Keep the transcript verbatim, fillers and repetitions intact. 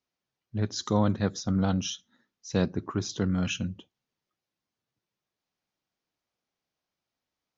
"Let's go and have some lunch," said the crystal merchant.